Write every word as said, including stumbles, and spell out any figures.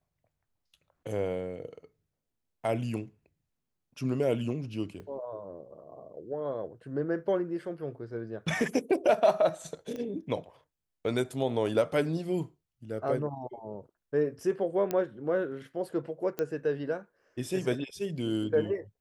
euh, à Lyon. Tu me le mets à Lyon, je dis OK. Waouh, waouh. Tu le mets même pas en Ligue des Champions, quoi, ça veut dire. Non, honnêtement, non, il a pas le niveau. Il a Ah pas le- non. Mais tu sais pourquoi? Moi, je- moi, je pense que pourquoi tu as cet avis-là? C'est Essaye, cette vas-y, essaye de, cette de... année.